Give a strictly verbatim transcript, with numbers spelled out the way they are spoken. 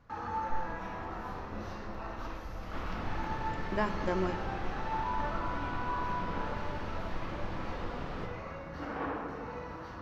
Да, домой.